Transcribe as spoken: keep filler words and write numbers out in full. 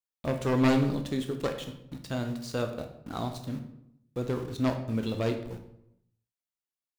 After a moment or two's reflection, he turned to Servadac and asked him whether it was not the middle of April.